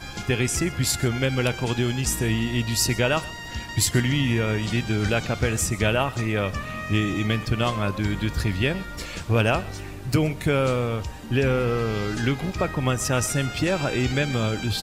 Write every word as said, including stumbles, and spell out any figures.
intéressé, puisque même l'accordéoniste est, est du Ségala, puisque lui, euh, il est de la Capelle Ségala et, euh, et, et maintenant de, de Trévien. Voilà. Donc, euh, le, le groupe a commencé à Saint-Pierre et même le